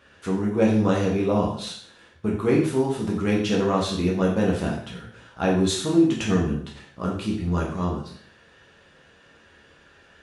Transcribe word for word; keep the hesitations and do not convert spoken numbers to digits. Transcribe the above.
from regretting my heavy loss, but grateful for the great generosity of my benefactor, I was fully determined on keeping my promise.